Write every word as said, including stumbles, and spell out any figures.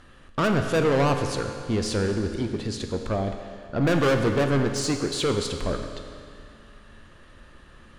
"I'm a federal officer," he asserted with egotistical pride, "a member of the government's Secret Service Department."